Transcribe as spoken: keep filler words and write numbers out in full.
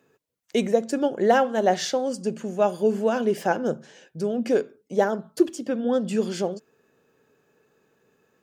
Exactement. Là, on a la chance de pouvoir revoir les femmes, donc il y a un tout petit peu moins d'urgence.